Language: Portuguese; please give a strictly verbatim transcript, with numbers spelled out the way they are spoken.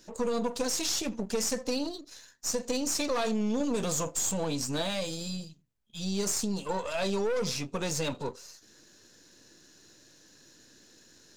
procurando o que assistir, porque você tem, você tem, sei lá, inúmeras opções, né? E, e assim, aí hoje, por exemplo...